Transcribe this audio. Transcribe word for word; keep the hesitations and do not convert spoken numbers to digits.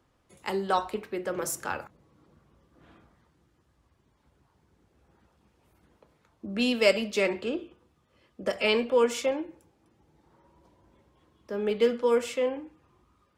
and lock it with the mascara. Be very gentle. The end portion, the middle portion,